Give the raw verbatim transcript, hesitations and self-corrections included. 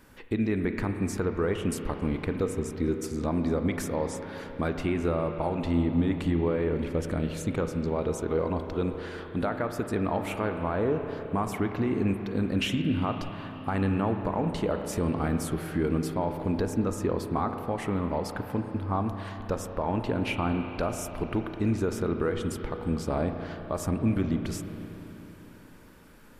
in den bekannten Celebrations-Packungen. Ihr kennt das, das ist diese zusammen, dieser Mix aus Malteser, Bounty, Milky Way und ich weiß gar nicht, Snickers und so weiter, ist ja glaube ich auch noch drin. Und da gab es jetzt eben einen Aufschrei, weil Mars Wrigley in, in, entschieden hat, eine No-Bounty-Aktion einzuführen. Und zwar aufgrund dessen, dass sie aus Marktforschungen herausgefunden haben, dass Bounty anscheinend das Produkt in dieser Celebrations-Packung sei, was am unbeliebtesten